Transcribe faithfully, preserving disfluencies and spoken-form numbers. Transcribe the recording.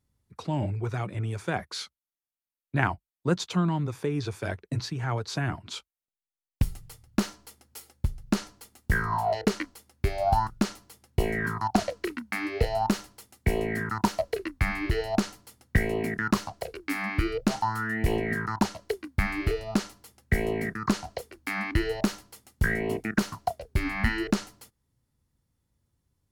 clone without any effects. Now, let's turn on the phase effect and see how it sounds.